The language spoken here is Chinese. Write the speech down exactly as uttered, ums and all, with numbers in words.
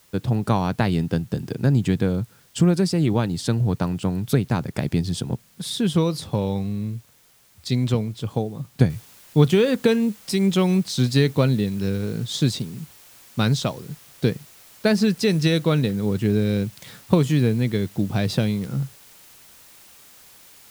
的通告啊、代言等等的。那你觉得除了这些以外，你生活当中最大的改变是什么？是说从金钟之后吗？对，我觉得跟金钟直接关联的事情蛮少的，对。但是间接关联的，我觉得后续的那个骨牌效应啊，